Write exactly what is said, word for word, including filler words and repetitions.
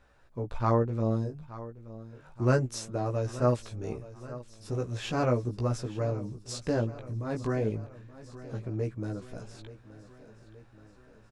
O power divine, power divine, lend'st thou thyself to me, so that the shadow of the blessed realm stamped in my brain I can make manifest.